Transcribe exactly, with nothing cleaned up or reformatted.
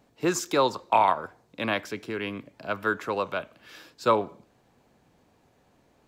his skills are in executing a virtual event. So